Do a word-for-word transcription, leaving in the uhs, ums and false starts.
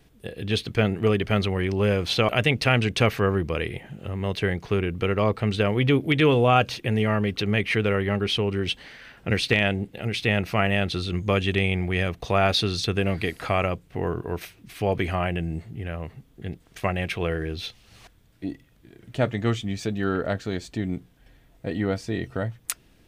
It just depend, really depends on where you live. So I think times are tough for everybody, uh, military included, but it all comes down. We do we do a lot in the Army to make sure that our younger soldiers understand understand finances and budgeting. We have classes so they don't get caught up or, or fall behind in, you know, in financial areas. Captain Goshen, you said you're actually a student at U S C, correct?